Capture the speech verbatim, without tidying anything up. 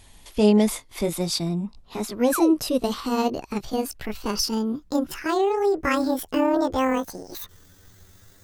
famous physician, has risen to the head of his profession entirely by his own abilities.